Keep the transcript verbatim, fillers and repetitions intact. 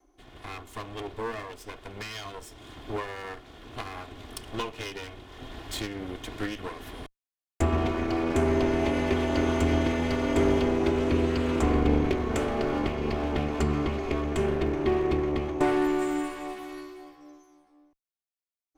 um, from little burrows that the males were um, locating to, to breed with.